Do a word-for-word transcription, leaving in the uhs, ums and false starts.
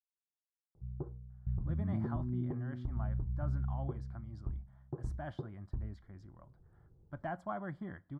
Living a healthy and nourishing life doesn't always come easily, especially in today's crazy world. But that's why we're here, doing